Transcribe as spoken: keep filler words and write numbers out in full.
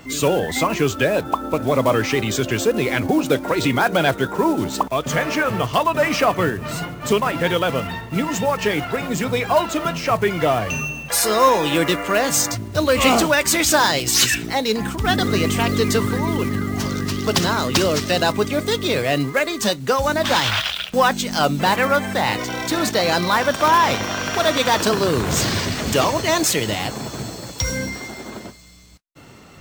So, Sasha's dead. But what about her shady sister Sydney? And who's the crazy madman after Cruz? Attention, holiday shoppers! Tonight at eleven, Newswatch eight brings you the ultimate shopping guide. So, you're depressed, allergic to exercise, and incredibly attracted to food. But now you're fed up with your figure and ready to go on a diet. Watch A Matter of Fat, Tuesday on Live at five. What have you got to lose? Don't answer that.